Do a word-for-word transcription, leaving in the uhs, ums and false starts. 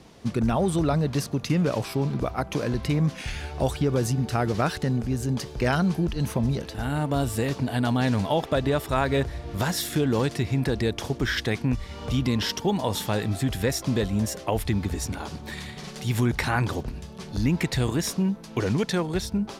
Und genauso lange diskutieren wir auch schon über aktuelle Themen, auch hier bei sieben Tage wach, denn wir sind gern gut informiert. Aber selten einer Meinung, auch bei der Frage, was für Leute hinter der Truppe stecken, die den Stromausfall im Südwesten Berlins auf dem Gewissen haben. Die Vulkangruppen. Linke Terroristen oder nur Terroristen?